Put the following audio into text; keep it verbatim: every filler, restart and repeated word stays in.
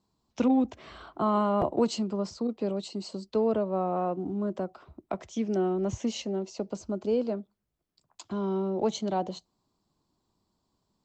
труд. А, очень было супер, очень всё здорово. Мы так активно, насыщенно всё посмотрели. А, очень рада, ш